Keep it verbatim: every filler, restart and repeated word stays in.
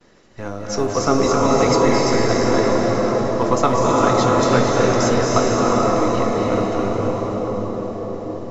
Yeah, so for some it's about experience and like like or for some it's about like trying to see a partner